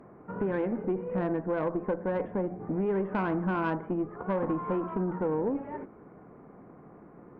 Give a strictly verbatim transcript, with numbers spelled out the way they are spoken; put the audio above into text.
Experience this term as well, because we're actually really trying hard to use quality teaching tools.